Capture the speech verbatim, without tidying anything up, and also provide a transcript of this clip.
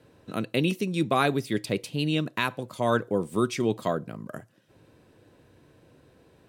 on anything you buy with your Titanium Apple Card or virtual card number.